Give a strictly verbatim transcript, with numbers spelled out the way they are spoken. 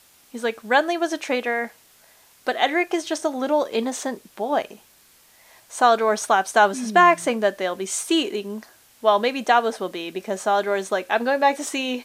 He's like, Renly was a traitor, but Edric is just a little innocent boy. Salador slaps Davos' mm. back, saying that they'll be seeing. Well, maybe Davos will be, because Salador is like, I'm going back to sea.